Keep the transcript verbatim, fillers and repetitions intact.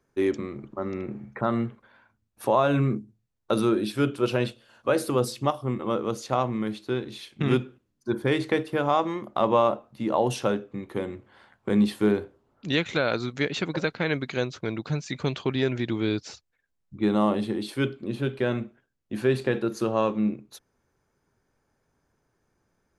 Leben. Man kann vor allem, also ich würde wahrscheinlich, weißt du, was ich machen, was ich haben möchte? Ich Hm. würde eine Fähigkeit hier haben, aber die ausschalten können, wenn ich will. Ja klar, also wir, ich habe gesagt, keine Begrenzungen. Du kannst die kontrollieren, wie du willst. Genau, ich, ich würde ich würd gern die Fähigkeit dazu haben,